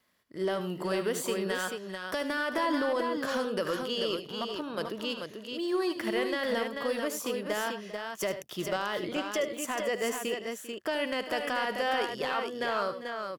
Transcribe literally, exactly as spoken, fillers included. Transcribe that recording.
ꯂꯝ ꯀꯣꯏꯕꯁꯤꯡꯅ ꯀꯅꯥꯗꯥ ꯂꯣꯟ ꯈꯪꯗꯕꯒꯤ ꯃꯐꯝ ꯑꯗꯨꯒꯤ ꯃꯤꯑꯣꯏ ꯈꯔꯅ ꯂꯝ ꯀꯣꯏꯕꯁꯤꯡꯗ ꯆꯠꯈꯤꯕ ꯂꯤꯆꯠ ꯁꯥꯖꯠ ꯑꯁꯤ ꯀꯔꯅꯥꯇꯀꯥꯗ ꯌꯥꯝꯅ